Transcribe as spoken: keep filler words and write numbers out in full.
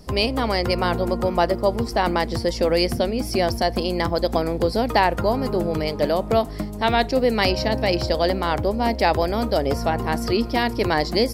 مه نماینده مردم گنبد کاووس در مجلس شورای اسلامی سیاست این نهاد قانونگذار در گام دوم انقلاب را توجه به معیشت و اشتغال مردم و جوانان دانست و تصریح کرد که مجلس